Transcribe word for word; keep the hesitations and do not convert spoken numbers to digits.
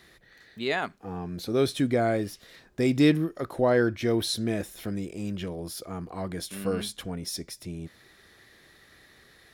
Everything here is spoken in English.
Yeah. Um, so those two guys, they did acquire Joe Smith from the Angels um, August first, mm-hmm. twenty sixteen.